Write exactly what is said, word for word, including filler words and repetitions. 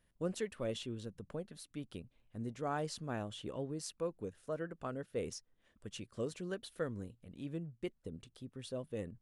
Once or twice she was at the point of speaking, and the dry smile she always spoke with fluttered upon her face, but she closed her lips firmly and even bit them to keep herself in.